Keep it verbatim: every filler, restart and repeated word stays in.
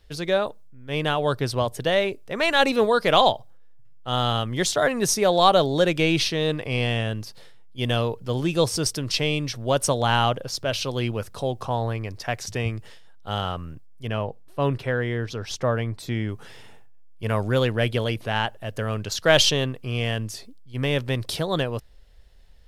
years ago may not work as well today. They may not even work at all. Um, you're starting to see a lot of litigation and, you know, the legal system change what's allowed, especially with cold calling and texting. Um, you know, phone carriers are starting to, you know, really regulate that at their own discretion. And you may have been killing it with